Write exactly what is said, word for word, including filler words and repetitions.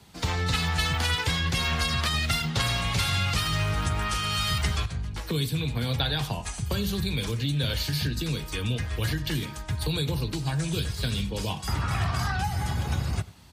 各位听众朋友，大家好，欢迎收听美国之音的时事经纬节目，我是志远，从美国首都华盛顿向您播报。